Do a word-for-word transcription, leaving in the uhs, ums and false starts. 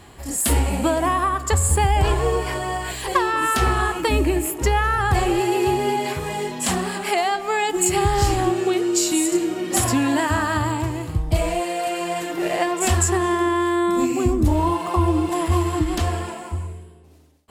But I have to say, I think it's dying every time we choose to lie. Every time we walk on by.